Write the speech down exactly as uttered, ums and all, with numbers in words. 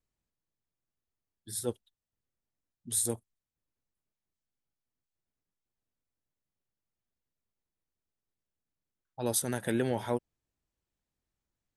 بالظبط. بالظبط. خلاص انا هكلمه واحاول